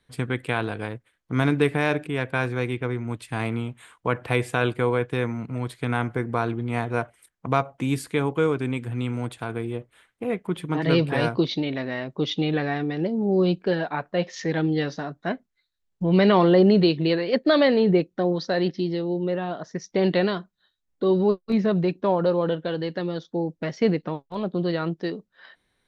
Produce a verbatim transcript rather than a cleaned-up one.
मूछे पे क्या लगाए। तो मैंने देखा यार कि आकाश भाई की कभी मूछें आई नहीं। वो अट्ठाईस साल के हो गए थे, मूछ के नाम पे एक बाल भी नहीं आया था। अब आप तीस के हो गए हो, इतनी घनी मूछ आ गई है। ये कुछ अरे मतलब भाई क्या। कुछ नहीं लगाया, कुछ नहीं लगाया मैंने। वो एक आता है, एक सिरम जैसा आता है, वो मैंने ऑनलाइन ही देख लिया था। इतना मैं नहीं देखता हूँ वो सारी चीजें, वो मेरा असिस्टेंट है ना, तो वो ही सब देखता हूँ, ऑर्डर ऑर्डर कर देता है, मैं उसको पैसे देता हूँ ना, तुम तो जानते हो।